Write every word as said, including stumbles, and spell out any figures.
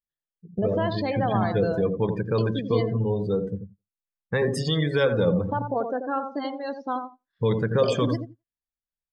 Mesela Bence şey de kötü bir tat vardı. ya. Portakallı çikolatanın Eticin. o zaten. Ha, Eticin güzeldi ama. Sen portakal sevmiyorsan Portakal çok Eticin